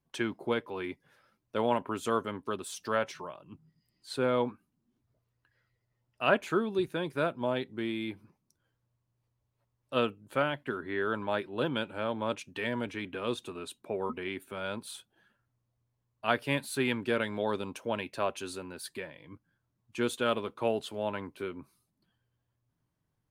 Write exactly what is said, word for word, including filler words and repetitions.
too quickly. They want to preserve him for the stretch run. So I truly think that might be a factor here and might limit how much damage he does to this poor defense. I can't see him getting more than twenty touches in this game, just out of the Colts wanting to